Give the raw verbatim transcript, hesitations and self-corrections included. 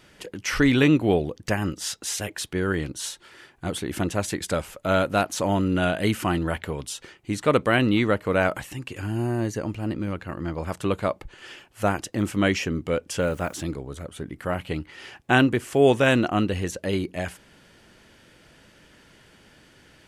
Trilingual dance sexperience. Absolutely fantastic stuff. Uh, that's on uh, Afine Records. He's got a brand new record out. I think, uh, is it on Planet Moo? I can't remember. I'll have to look up that information. But uh, that single was absolutely cracking. And before then, under his A F